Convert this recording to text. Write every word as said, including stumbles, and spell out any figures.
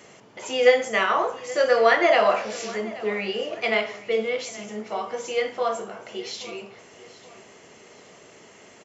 seasons now. So the one that I watched was season three, and I finished season four because season four is about pastry.